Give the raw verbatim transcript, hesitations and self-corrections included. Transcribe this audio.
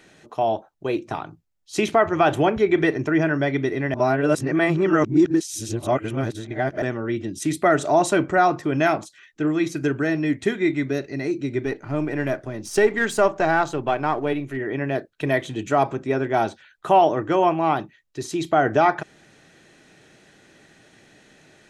call wait time. C Spire provides one gigabit and three hundred megabit internet. Region. C Spire is also proud to announce the release of their brand new two gigabit and eight gigabit home internet plans. Save yourself the hassle by not waiting for your internet connection to drop with the other guys. Call or go online to c spire dot com.